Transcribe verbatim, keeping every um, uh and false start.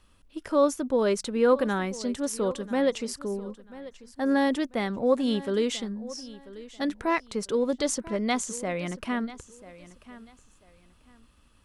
He caused the boys to be organized into a sort of military school, and learned with them all the evolutions, and practiced all the discipline necessary in a camp.